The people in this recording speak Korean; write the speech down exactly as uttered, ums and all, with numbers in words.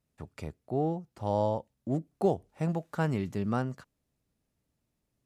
좋겠고 더 웃고 행복한 일들만